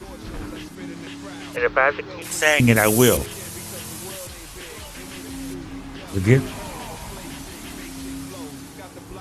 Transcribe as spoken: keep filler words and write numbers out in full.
And if I have to keep saying it, I will. Again?